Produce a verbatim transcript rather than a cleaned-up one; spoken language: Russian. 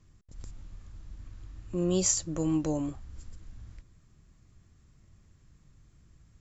мисс бум бум